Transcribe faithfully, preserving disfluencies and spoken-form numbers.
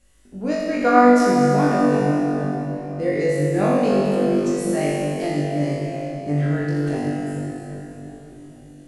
With regard to one of them, there is no need for me to say anything in her defense.